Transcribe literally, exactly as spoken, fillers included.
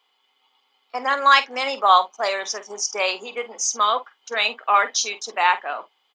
And unlike many ball players of his day, he didn't smoke, drink, or chew tobacco.